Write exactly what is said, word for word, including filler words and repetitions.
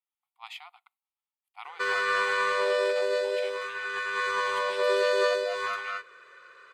площадок. Второй этап, когда мы получаем клиентов,